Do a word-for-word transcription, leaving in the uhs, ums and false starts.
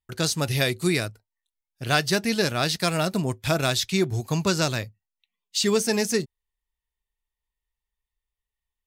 पॉडकास्टमध्ये ऐकूयात, राज्यातील राजकारणात मोठा राजकीय भूकंप झालाय. शिवसेनेचे